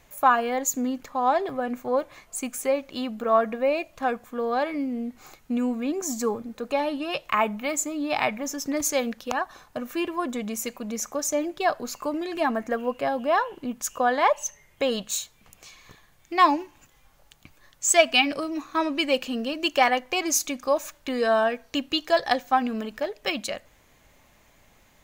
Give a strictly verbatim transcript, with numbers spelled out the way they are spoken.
Fire Smith Hall, one four six eight E Broadway, third floor, new wings zone. तो क्या है, ये address है, ये एड्रेस उसने सेंड किया और फिर वो जो जिसे जिसको सेंड किया उसको मिल गया, मतलब वो क्या हो गया, it's called as page. Now second हम अभी देखेंगे the characteristic of typical alpha numerical pager.